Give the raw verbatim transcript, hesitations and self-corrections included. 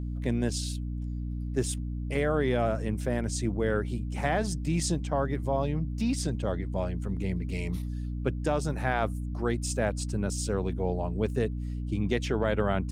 in this this area in fantasy where he has decent target volume, decent target volume from game to game, but doesn't have great stats to necessarily go along with it. He can get you right around